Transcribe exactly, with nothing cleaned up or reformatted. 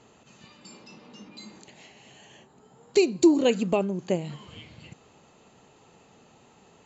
ты дура ебанутая